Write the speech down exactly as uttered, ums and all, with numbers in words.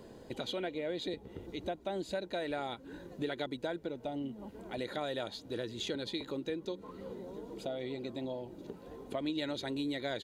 Esta zona que a veces está tan cerca de la, de la capital, pero tan alejada de las, de las decisiones. Así que contento, sabes bien que tengo familia no sanguínea acá.